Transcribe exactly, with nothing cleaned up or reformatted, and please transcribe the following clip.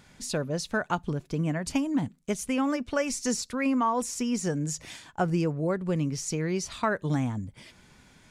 service for uplifting entertainment. It's the only place to stream all seasons of the award-winning series Heartland.